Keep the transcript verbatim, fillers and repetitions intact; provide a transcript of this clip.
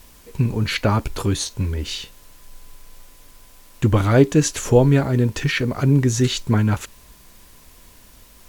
und Stab trösten mich. Du bereitest vor mir einen Tisch im Angesicht meiner